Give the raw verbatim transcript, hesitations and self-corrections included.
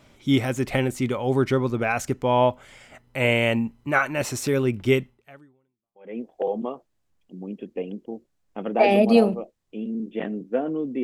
he has a tendency to over dribble the basketball and not necessarily get everyone. Morei em Roma há muito tempo. Na verdade, eu morava em Genzano di